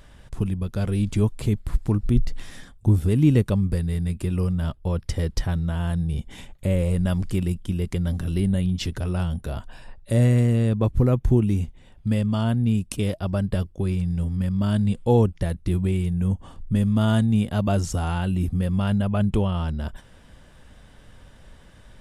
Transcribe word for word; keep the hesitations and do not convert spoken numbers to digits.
phuli baka Radio Cape Pulpit kuvelile kambenene ke lona othetha nani eh namkelekile ke nangalena injikalanga eh baphulaphuli memani ke abantakwenu, memani odade wenu, memani abazali, memani abantwana.